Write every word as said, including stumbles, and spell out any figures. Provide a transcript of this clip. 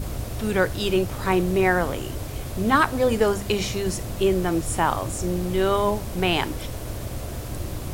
food or eating primarily, not really those issues in themselves. No, ma'am.